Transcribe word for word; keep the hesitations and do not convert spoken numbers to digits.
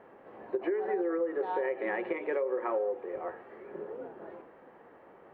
The jerseys are really distracting. I can't get over how old they are.